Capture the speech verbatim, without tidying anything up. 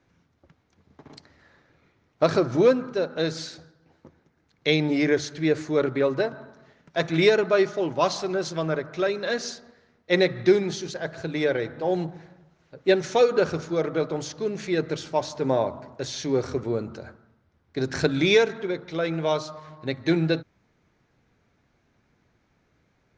'n gewoonte is, en hier is twee voorbeelde, ek leer by volwassenes wanneer ek klein is, en ek doen soos ek geleer het. Om 'n eenvoudige voorbeeld om skoenveters vas te maak, is so 'n gewoonte. Ek het dit geleer toe ek klein was, en ek doen dit